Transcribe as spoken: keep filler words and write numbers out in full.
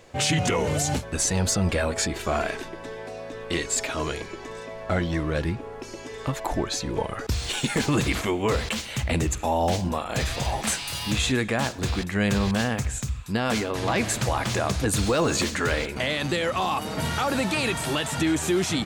Cheetos. The Samsung Galaxy five. It's coming. Are you ready? Of course you are. You're late for work, and it's all my fault. You should have got Liquid Drano Max. Now your life's blocked up as well as your drain. And they're off. Out of the gate, it's Let's Do Sushi.